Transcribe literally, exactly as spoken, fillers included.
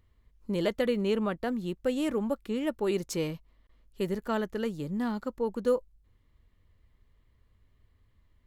நிலத்தடி நீர் மட்டம் இப்பயே ரொம்ப கீழ போயிருச்சே, எதிர்காலத்துல என்ன ஆகப் போகுதோ?